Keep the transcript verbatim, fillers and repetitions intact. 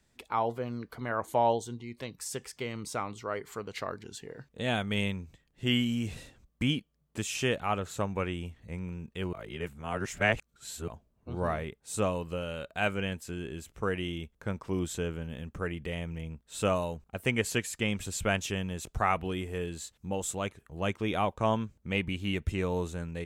Alvin Kamara falls, and do you think six games sounds right for the Chargers here? Yeah, I mean, he beat the shit out of somebody, and it was in my respect. So mm-hmm. right, so the evidence is, is pretty conclusive and, and pretty damning. So I think a six-game suspension is probably his most like, likely outcome. Maybe he appeals and they